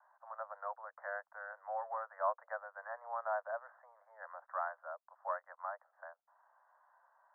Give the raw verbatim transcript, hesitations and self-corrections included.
Someone of a nobler character and more worthy altogether than anyone I've ever seen here must rise up before I give my consent.